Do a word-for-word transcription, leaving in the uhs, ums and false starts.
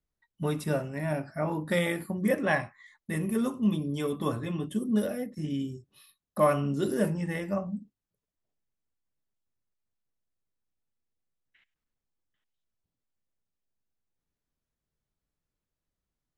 môi trường ấy là khá ok. Không biết là đến cái lúc mình nhiều tuổi lên một chút nữa ấy, thì còn giữ được như thế không?